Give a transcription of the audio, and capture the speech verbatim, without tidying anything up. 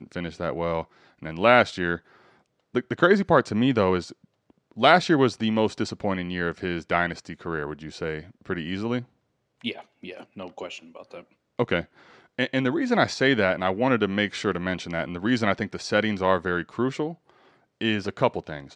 finish that well. And then last year, the, the crazy part to me, though, is last year was the most disappointing year of his dynasty career, would you say, pretty easily? Yeah, yeah, no question about that. Okay. And, and the reason I say that, and I wanted to make sure to mention that, and the reason I think the settings are very crucial, is a couple things.